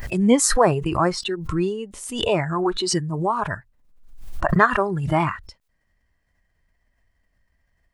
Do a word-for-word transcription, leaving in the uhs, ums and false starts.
In this way, the oyster breathes the air which is in the water. But not only that.